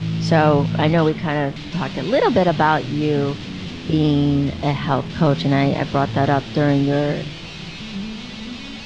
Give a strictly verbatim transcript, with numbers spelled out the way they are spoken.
So I know we kind of talked a little bit about you being a health coach, and I, I brought that up during your